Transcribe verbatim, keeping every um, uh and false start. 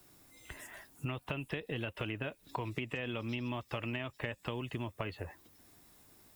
No obstante, en la actualidad compite en los mismos torneos que estos últimos países.